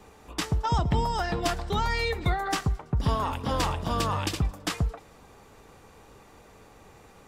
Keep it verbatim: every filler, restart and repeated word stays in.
Oh boy, what flavor? Pie, pie, pie.